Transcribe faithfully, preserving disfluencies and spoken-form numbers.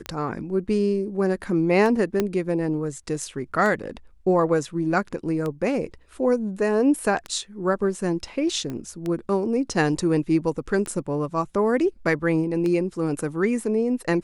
time would be when a command had been given and was disregarded, or was reluctantly obeyed, for then such representations would only tend to enfeeble the principle of authority by bringing in the influence of reasonings and